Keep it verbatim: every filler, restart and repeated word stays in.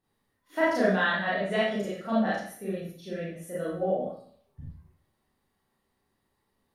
Fetterman had executive combat experience during the Civil War.